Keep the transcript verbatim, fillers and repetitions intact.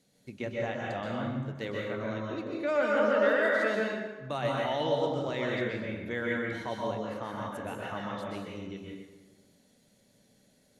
to get that done, that they were kind of like, we can go in another direction. But all of the players made very public comments about how much they needed